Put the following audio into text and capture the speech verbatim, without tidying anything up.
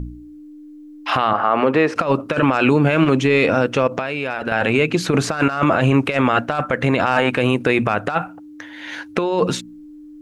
हाँ हाँ, मुझे इसका उत्तर मालूम है। मुझे अ, चौपाई याद आ रही है कि सुरसा नाम अहिन कै माता, पठिन आए कहीं तो बाता। तो